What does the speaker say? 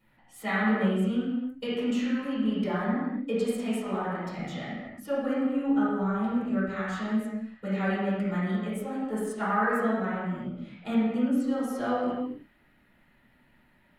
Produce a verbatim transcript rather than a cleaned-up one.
sound amazing, it can truly be done. It just takes a lot of intention. So when you align your passions with how you make money, it's like the stars aligning and things feel so